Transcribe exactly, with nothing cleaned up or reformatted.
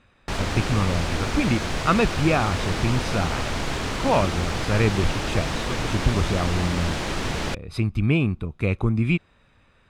tecnologica. Quindi a me piace pensare cosa sarebbe successo, suppongo sia un eh, sentimento che è condiviso